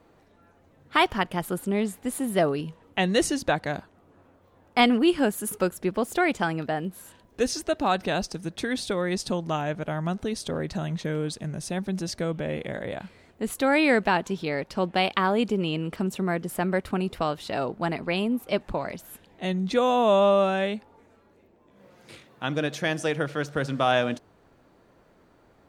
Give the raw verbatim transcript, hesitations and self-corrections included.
Hi, podcast listeners. This is Zoe. And this is Becca. And we host the Spokespeople storytelling events. This is the podcast of the true stories told live at our monthly storytelling shows in the San Francisco Bay Area. The story you're about to hear, told by Allie Deneen, comes from our December twenty twelve show, When It Rains, It Pours. Enjoy! I'm going to translate her first-person bio into...